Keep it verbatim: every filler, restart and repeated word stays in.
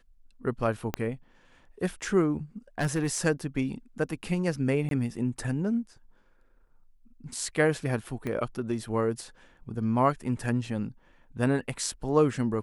replied Fouquet. "If true, as it is said to be, that the king has made him his intendant?" Scarcely had Fouquet uttered these words with a marked intention, then an explosion broke